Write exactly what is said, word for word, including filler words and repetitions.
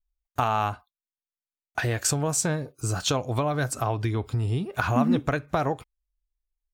A, a jak som vlastne začal oveľa viac audioknihy a hlavne mm-hmm. pred pár rokmi